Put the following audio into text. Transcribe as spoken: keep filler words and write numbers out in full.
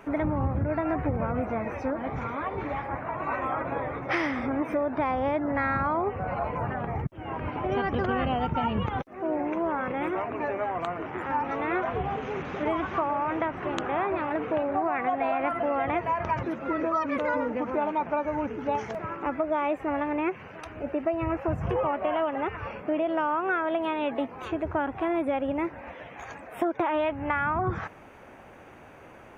ഇതിന് മുകളിലൂടെ ഒന്ന് പോവാൻ വിചാരിച്ചു. I'm so tired now. പോവാണ്. അങ്ങനെ ഒരു ഫോണ്ടൊക്കെ ഉണ്ട്. ഞങ്ങൾ പോവുകയാണ്, നേരെ പോവാണ്. അപ്പോൾ ഗായ്സ് നമ്മളങ്ങനെ എത്തിയപ്പോൾ ഞങ്ങൾ ഫസ്റ്റ് ഫോട്ടോയിലാണ് കൊണ്ടുവന്നത്. വീഡിയോ ലോങ് ആവില്ല, ഞാൻ എഡിറ്റ് ചെയ്ത് കുറയ്ക്കാമെന്ന് വിചാരിക്കുന്നത്. So tired now.